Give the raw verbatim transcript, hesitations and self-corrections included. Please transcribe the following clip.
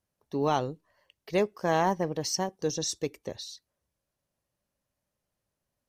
actual creu que ha d'abraçar dos aspectes.